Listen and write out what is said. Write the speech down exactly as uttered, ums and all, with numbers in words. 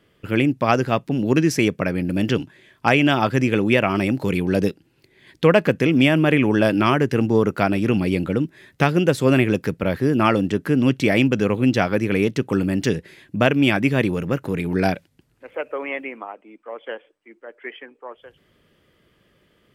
களின் பாதுகாப்பும் உறுதி செய்யப்பட வேண்டும் என்றும் ஐநா அகதிகள் உயர் ஆணையம் கோரியுள்ளது. தொடக்கத்தில் மியான்மரில் உள்ள நாடு திரும்புவோருக்கான இரு மையங்களும் தகுந்த சோதனைகளுக்கு பிறகு நாளொன்றுக்கு நூற்றி ஐம்பது ரோஹிஞ்சா அகதிகளை ஏற்றுக்கொள்ளும் என்று பர்மிய அதிகாரி ஒருவர் கூறியுள்ளார்.